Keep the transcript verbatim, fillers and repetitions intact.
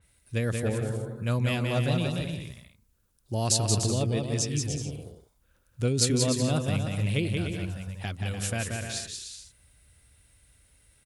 Therefore, no man love anything. Loss of the beloved is evil. Those who love nothing and hate nothing have no fetters.